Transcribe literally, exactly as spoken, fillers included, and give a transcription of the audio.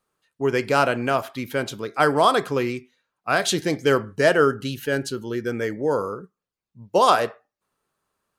where they got enough defensively. Ironically, I actually think they're better defensively than they were, but